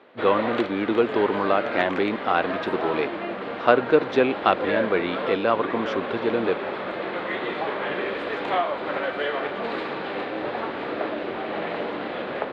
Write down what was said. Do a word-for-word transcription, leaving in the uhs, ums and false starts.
government വീടുകൾ തോറുമുള്ള campaign ആരംഭിച്ചതുപോലെ Har Ghar Jal Abhiyan വഴി എല്ലാവർക്കും ശുദ്ധജലം ലഭ്യം